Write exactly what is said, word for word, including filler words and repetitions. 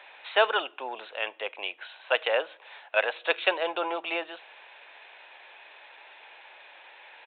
Several tools and techniques such as restriction endonucleases,